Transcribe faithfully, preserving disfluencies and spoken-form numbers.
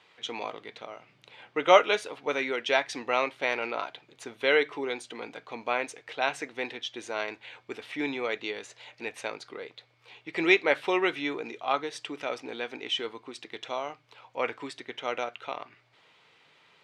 model guitar. Regardless of whether you're a Jackson Browne fan or not, it's a very cool instrument that combines a classic vintage design with a few new ideas, and it sounds great. You can read my full review in the August two thousand eleven issue of Acoustic Guitar or at acoustic guitar dot com.